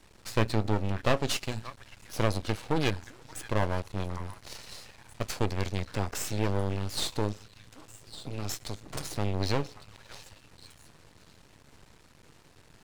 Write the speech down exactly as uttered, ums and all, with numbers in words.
Кстати, удобные тапочки. Сразу при входе, справа от него. От входа, вернее. Так, слева у нас что? У нас тут санузел.